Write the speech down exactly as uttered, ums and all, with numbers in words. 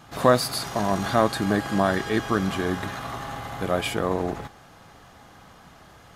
Quests on how to make my apron jig that I show